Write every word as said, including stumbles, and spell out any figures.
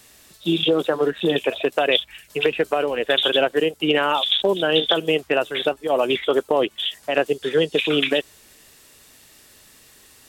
Siglio siamo riusciti a intercettare invece Barone, sempre della Fiorentina. Fondamentalmente la società viola, visto che poi era semplicemente qui in